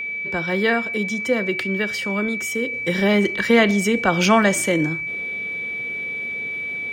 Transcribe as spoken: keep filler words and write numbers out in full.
Par ailleurs, édité avec une version remixée ré- réalisée par Jean Lassène.